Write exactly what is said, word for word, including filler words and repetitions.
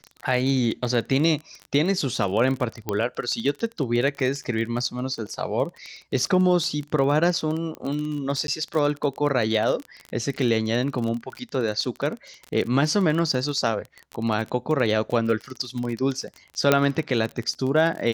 Ahí, o sea, tiene, tiene su sabor en particular, pero si yo te tuviera que describir más o menos el sabor, es como si probaras un, un, no sé si has probado el coco rallado, ese que le añaden como un poquito de azúcar, eh, más o menos a eso sabe, como a coco rallado cuando el fruto es muy dulce, solamente que la textura